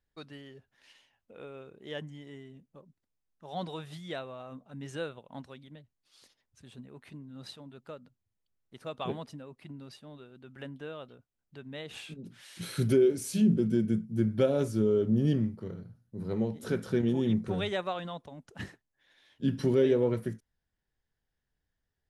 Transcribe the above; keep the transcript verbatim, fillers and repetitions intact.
coder euh, et, ani- et, euh, rendre vie à, à- à mes œuvres, entre guillemets. Parce que je n'ai aucune notion de code. Et toi, apparemment, tu n'as aucune notion de, de Blender, de, de Mesh. Des- si, mais des, des- des bases euh, minimes, quoi. Vraiment très, Il, très il pour- il minimes, quoi. pourrait y avoir une entente. Il Il pourrait pourrait y y avoir avoir. effectivement.